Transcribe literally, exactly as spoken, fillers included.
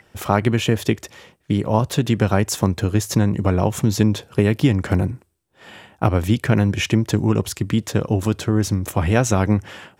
Frage beschäftigt, wie Orte, die bereits von Touristinnen überlaufen sind, reagieren können. Aber wie können bestimmte Urlaubsgebiete Overtourism vorhersagen